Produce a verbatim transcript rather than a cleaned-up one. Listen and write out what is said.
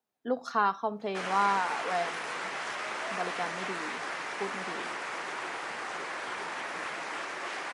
ลูกค้าคอมเพลนว่าแวนบริการไม่ดีพูดไม่ดี